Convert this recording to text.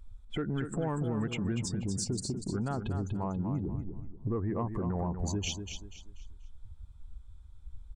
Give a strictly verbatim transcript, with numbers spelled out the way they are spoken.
Certain reforms on which Vincent insisted were not to his mind either, although he offered no opposition.